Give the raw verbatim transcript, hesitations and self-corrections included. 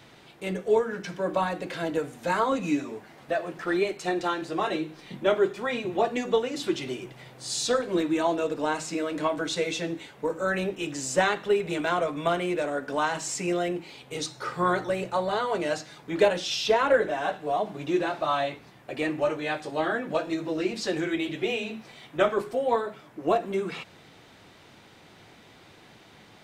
in order to provide the kind of value that would create ten times the money. Number three, what new beliefs would you need? Certainly, we all know the glass ceiling conversation. We're earning exactly the amount of money that our glass ceiling is currently allowing us. We've got to shatter that. Well, we do that by, again, what do we have to learn? What new beliefs and who do we need to be? Number four, what new